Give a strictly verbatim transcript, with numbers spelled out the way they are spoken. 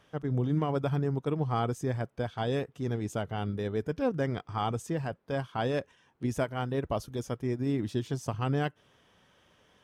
අපි මුලින්ම අවධානය යොමු කරමු හාරසිය හැත්තෑ හය කියන වීසා කාණ්ඩය වෙතට. දැන් හාරසිය හැත්තෑ හය වීසා කාණ්ඩයට පසුගිය සතියේදී විශේෂ සහනයක්